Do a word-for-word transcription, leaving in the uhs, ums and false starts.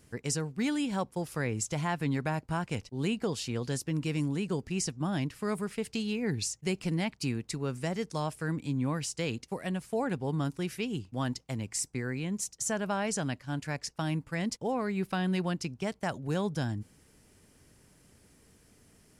is a really helpful phrase to have in your back pocket. Legal Shield has been giving legal peace of mind for over fifty years. They connect you to a vetted law firm in your state for an affordable monthly fee. Want an experienced set of eyes on a contract's fine print, or you finally want to get that will done?